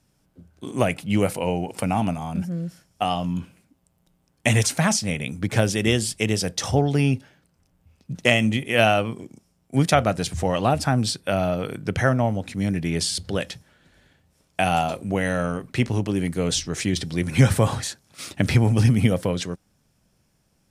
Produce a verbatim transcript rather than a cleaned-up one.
like U F O phenomenon. Mm-hmm. Um, and it's fascinating because it is it is a totally and uh, we've talked about this before. A lot of times uh, the paranormal community is split, uh, where people who believe in ghosts refuse to believe in U F Os, and people who believe in U F Os were